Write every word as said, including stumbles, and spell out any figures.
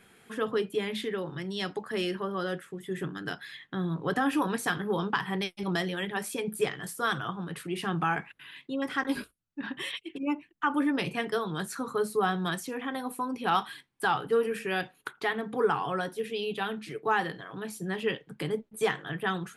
是会监视着我们，你也不可以偷偷的出去什么的。嗯，我当时我们想的是，我们把他那个门铃那条线剪了算了，然后我们出去上班，因为他那个，因为他不是每天给我们测核酸嘛，其实他那个封条早就就是粘的不牢了，就是一张纸挂在那儿，我们寻思是给他剪了，这样我们出